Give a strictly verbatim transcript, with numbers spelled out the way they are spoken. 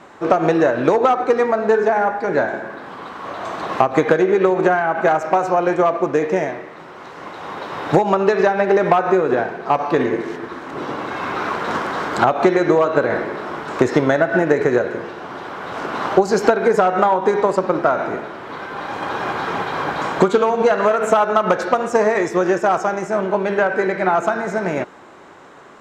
मिल जाए। लोग आपके लिए मंदिर जाएं, आप क्यों जाएं? आपके करीबी लोग जाएं, आपके आसपास वाले जो आपको देखें वो मंदिर जाने के लिए बाध्य हो जाएं, आपके लिए आपके लिए दुआ करें कि इसकी मेहनत नहीं देखी जाती। उस स्तर की साधना होती तो सफलता आती है। कुछ लोगों की अनवरत साधना बचपन से है, इस वजह से आसानी से उनको मिल जाती है, लेकिन आसानी से नहीं है।